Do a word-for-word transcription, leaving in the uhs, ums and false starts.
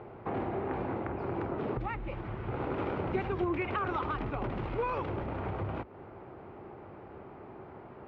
Watch it! Get the wounded out of the hot zone! Move!